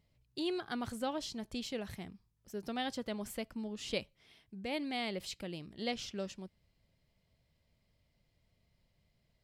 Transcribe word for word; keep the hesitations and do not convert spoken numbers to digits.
אם המחזור השנתי שלכם, זאת אומרת שאתם עוסק מורשה, בין מאה אלף שקלים ל-שלוש מאות